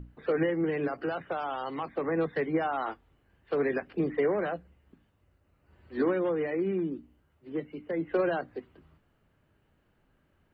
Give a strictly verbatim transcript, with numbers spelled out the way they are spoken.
Solemne en la plaza más o menos sería sobre las quince horas. Luego de ahí, dieciséis horas